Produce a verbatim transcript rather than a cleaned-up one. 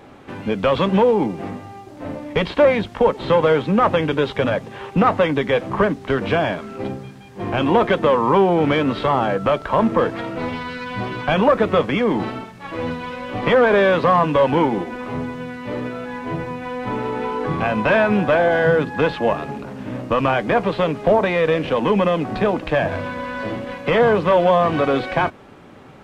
It doesn't move. It stays put, so there's nothing to disconnect, nothing to get crimped or jammed. And look at the room inside, the comfort. And look at the view. Here it is on the move. And then there's this one, the magnificent forty-eight inch aluminum tilt cab. Here's the one that is captured.